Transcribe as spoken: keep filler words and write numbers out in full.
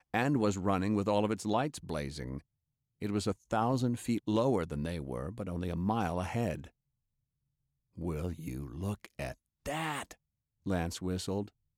and was running with all of its lights blazing. It was a thousand feet lower than they were, but only a mile ahead. "Will you look at that?" Lance whistled.